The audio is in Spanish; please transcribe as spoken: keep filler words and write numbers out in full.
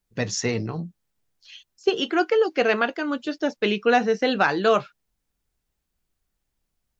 per se, ¿no? Sí, y creo que lo que remarcan mucho estas películas es el valor